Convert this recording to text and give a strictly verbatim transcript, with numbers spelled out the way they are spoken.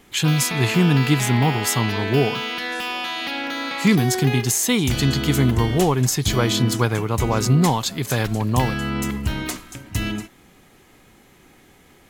The human gives the model some reward. Humans can be deceived into giving reward in situations where they would otherwise not if they had more knowledge.